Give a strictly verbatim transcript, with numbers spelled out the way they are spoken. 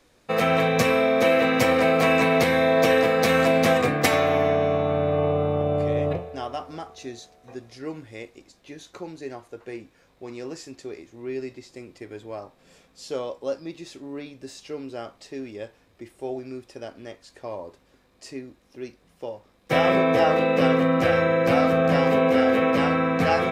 Okay, now that matches the drum hit. It just comes in off the beat. When you listen to it, it's really distinctive as well. So let me just read the strums out to you before we move to that next chord. Two, three, four. Down, down, down, down, down, down, down, down,